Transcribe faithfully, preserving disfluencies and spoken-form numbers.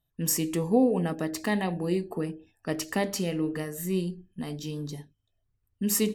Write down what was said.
Msitu huu unapatikana Buikwe katikati ya Lugazi na Jinja. Msitu